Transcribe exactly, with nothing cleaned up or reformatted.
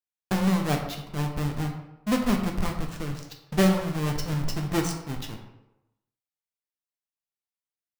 I know that, Chico, baby. Look at the papa first, then we will attend to this creature.